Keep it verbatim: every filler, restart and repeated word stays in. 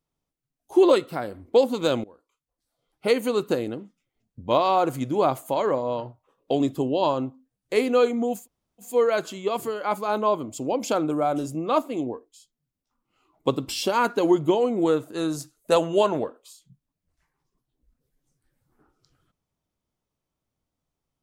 Kuloi kayim, both of them work. Hefer l'teinim, but if you do hafara only to one, einoi mufar achi yofer afla anovim. So one pshat in the Ran is nothing works. But the pshat that we're going with is that one works.